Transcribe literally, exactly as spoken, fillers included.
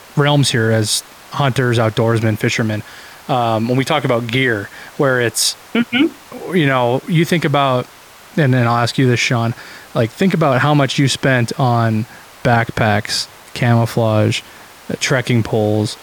realms here as hunters, outdoorsmen, fishermen. Um, when we talk about gear, where it's, mm-hmm. you know, you think about, and then I'll ask you this, Sean, like think about how much you spent on backpacks, camouflage, uh, trekking poles,